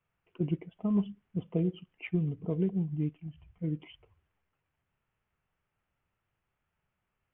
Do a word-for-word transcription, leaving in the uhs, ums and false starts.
Таджикистан остается ключевым направлением деятельности правительства.